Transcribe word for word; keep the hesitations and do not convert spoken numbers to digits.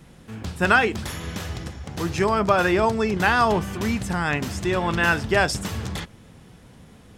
Tonight, we're joined by the only now three-time Steele and Naz guest,